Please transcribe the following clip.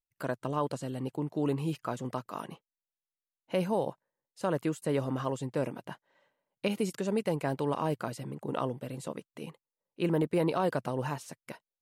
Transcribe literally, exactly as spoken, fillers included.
karetta lautaselleni, kun kuulin hihkaisun takaani. Hei hoo, sä olet just se, johon mä halusin törmätä. Ehtisitkö sä mitenkään tulla aikaisemmin kuin alun perin sovittiin? Ilmeni pieni aikatauluhässäkkä.